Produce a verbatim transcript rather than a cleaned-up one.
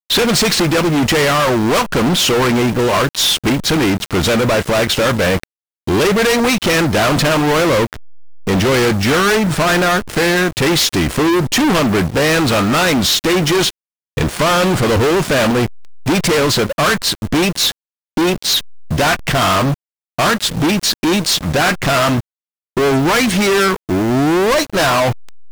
seven sixty W J R welcomes Soaring Eagle Arts, Meets and Eats, presented by Flagstar Bank. Labor Day weekend, downtown Royal Oak. Enjoy a juried fine art fair, tasty food, two hundred bands on nine stages, and fun for the whole family. Details at arts beats eats dot com, arts beats eats dot com, or right here, right now,